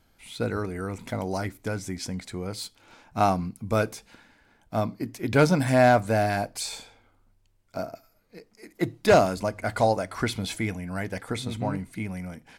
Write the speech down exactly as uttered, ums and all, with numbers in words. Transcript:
said earlier, kind of life does these things to us. Um, but um, it, it doesn't have that, uh, it, it does, like I call it that Christmas feeling, right? That Christmas mm-hmm. morning feeling. Like